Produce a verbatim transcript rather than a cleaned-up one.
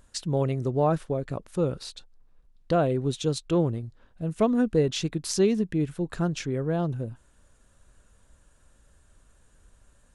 Next morning the wife woke up first. Day was just dawning, and from her bed she could see the beautiful country around her.